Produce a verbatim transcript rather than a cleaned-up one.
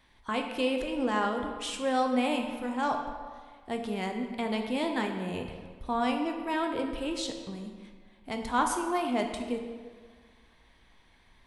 I gave a loud, shrill neigh for help. Again and again I neighed, pawing the ground impatiently and tossing my head to get